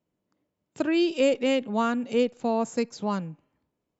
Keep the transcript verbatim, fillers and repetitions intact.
three eight eight one eight four six one